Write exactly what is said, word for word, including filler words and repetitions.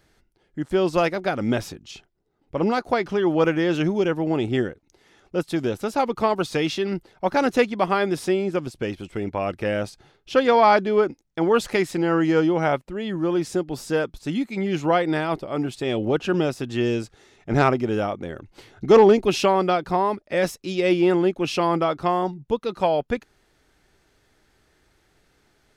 who feels like I've got a message, but I'm not quite clear what it is or who would ever want to hear it. Let's do this. Let's have a conversation. I'll kind of take you behind the scenes of a Space Between podcast, show you how I do it, and worst case scenario, you'll have three really simple steps that you can use right now to understand what your message is and how to get it out there. Go to link with sean dot com, S E A N, link with sean dot com, book a call, pick